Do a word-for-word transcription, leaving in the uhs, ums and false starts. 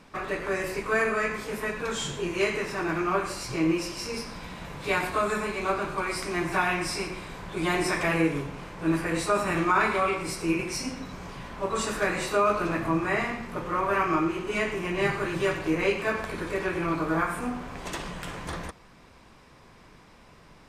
Το εκπαιδευτικό έργο έτυχε φέτος ιδιαίτερης αναγνώρισης και ενίσχυσης και αυτό δεν θα γινόταν χωρίς την ενθάρρυνση του Γιάννη Ζακαρίδη. Τον ευχαριστώ θερμά για όλη τη στήριξη, όπως ευχαριστώ τον ΕΚΟΜΕ, το πρόγραμμα Media, τη γενναία χορηγία από τη ΡΕΙΚΑΠ και το Κέντρο Κινηματογράφου,